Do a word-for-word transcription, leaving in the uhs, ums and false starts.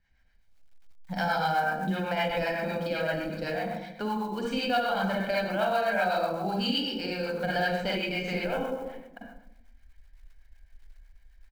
अ, जो मैंने अ, किया वाली पिक्चर है, तो उसी का कॉन्सेप्ट है पूरा और वो ही अ, मतलब इस तरीके से